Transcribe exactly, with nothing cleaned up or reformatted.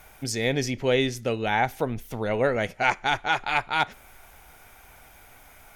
in as he plays the laugh from Thriller, like, ha ha ha ha ha.